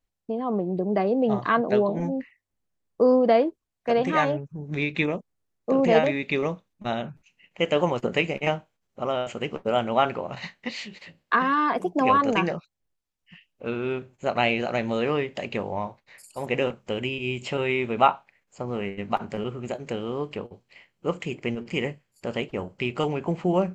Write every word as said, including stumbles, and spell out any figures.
Thế nào mình đứng đấy mình Ờ, ăn tớ cũng uống. Ừ đấy, cái tớ đấy cũng thích hay. ăn bi bi kiu lắm, tớ cũng Ừ thích đấy ăn đấy. bi bi kiu lắm. Mà thế tớ có một sở thích này nhá, đó là sở thích của tớ là nấu ăn của À lại thích nấu kiểu tớ ăn thích à? nấu. Ừ, dạo này dạo này mới thôi, tại kiểu ờ, có một cái đợt tớ đi chơi với bạn, xong rồi bạn tớ hướng dẫn tớ kiểu ướp thịt với nướng thịt ấy, tớ thấy kiểu kỳ công với công phu ấy.